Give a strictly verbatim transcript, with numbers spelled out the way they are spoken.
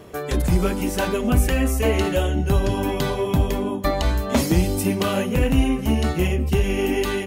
yatwibagizaga amasezerano imitima yari yihebye